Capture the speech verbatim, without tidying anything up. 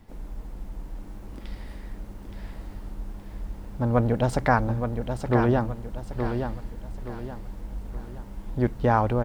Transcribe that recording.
มันวันหยุดราชการนะวันหยุดราชการดูหรือยังดูหรือยังดูหรือยังหยุดยาวด้วย